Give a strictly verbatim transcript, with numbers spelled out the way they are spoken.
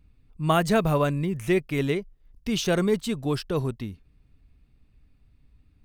माझ्या भावांनी जे केले ती शरमेची गोष्ट होती.